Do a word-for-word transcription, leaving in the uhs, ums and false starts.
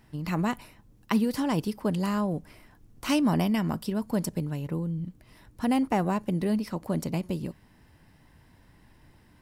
ถามว่าอายุเท่าไหร่ที่ควรเล่าถ้าหมอแนะนำหมอคิดว่าควรจะเป็นวัยรุ่นเพราะนั่นแปลว่าเป็นเรื่องที่เขาควรจะได้ประโยชน์